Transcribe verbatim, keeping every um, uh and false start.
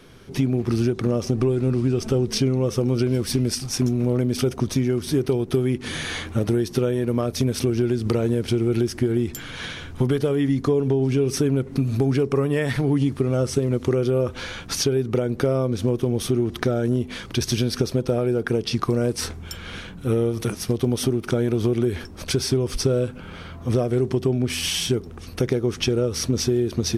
týmu, protože pro nás nebylo jednoduché za stavu tři nula. Samozřejmě už si, mysl, si mohli myslet kluci, že už je to hotový. Na druhé straně domácí nesložili zbraně, předvedli skvělý obětavý výkon, bohužel, se jim ne, bohužel pro ně, bohudík pro nás se jim nepodařila střelit branka. My jsme o tom osudu utkání, přestože dneska jsme táhli tak kratší konec, tak jsme o tom osudu utkání rozhodli v přesilovce. V závěru potom už, tak jako včera, jsme si, jsme si